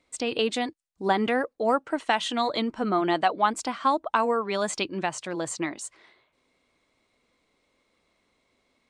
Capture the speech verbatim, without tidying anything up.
estate agent, lender, or professional in Pomona that wants to help our real estate investor listeners.